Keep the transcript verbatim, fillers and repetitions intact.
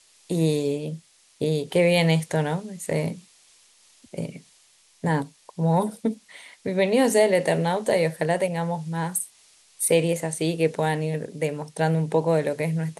Y, y qué bien esto, ¿no? Ese, eh, nada, como bienvenido sea el Eternauta y ojalá tengamos más series así que puedan ir demostrando un poco de lo que es nuestra